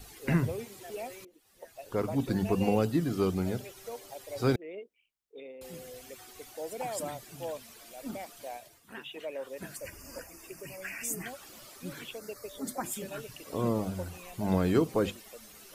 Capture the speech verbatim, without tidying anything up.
Каргу-то не подмолодили заодно, нет? Смотри. А, мое почти.